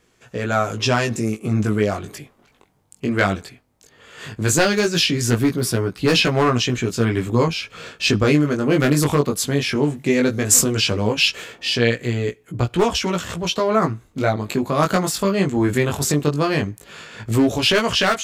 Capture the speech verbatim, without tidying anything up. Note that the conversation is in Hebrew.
אלא giant in the reality. in reality. וזה רגע איזושהי זווית מסוימת. יש המון אנשים שיוצא לי לפגוש, שבאים ומדברים, ואני זוכר את עצמי, שוב, ילד בן עשרים ושלוש, שבטוח שהוא הולך לכבוש את העולם. למה? כי הוא קרא כמה ספרים, והוא הבין איך עושים את הדברים. והוא חושב עכשיו